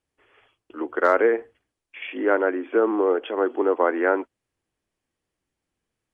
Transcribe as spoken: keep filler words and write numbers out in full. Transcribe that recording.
lucrare și analizăm cea mai bună variantă